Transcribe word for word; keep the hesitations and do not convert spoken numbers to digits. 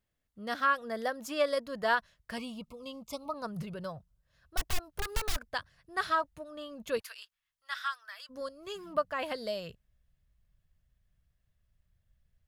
ꯅꯍꯥꯛꯅ ꯂꯝꯖꯦꯜ ꯑꯗꯨꯗ ꯀꯔꯤꯒꯤ ꯄꯨꯛꯅꯤꯡ ꯆꯪꯕ ꯉꯝꯗ꯭ꯔꯤꯕꯅꯣ? ꯃꯇꯝ ꯄꯨꯝꯅꯃꯛꯇ ꯅꯍꯥꯛ ꯄꯨꯛꯅꯤꯡ ꯆꯣꯏꯊꯣꯛꯏ꯫ ꯅꯍꯥꯛꯅ ꯑꯩꯕꯨ ꯅꯤꯡꯕ ꯀꯥꯏꯍꯜꯂꯦ꯫